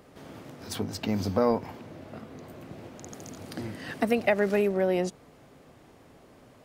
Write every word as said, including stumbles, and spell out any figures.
That's what this game's about. I think everybody really is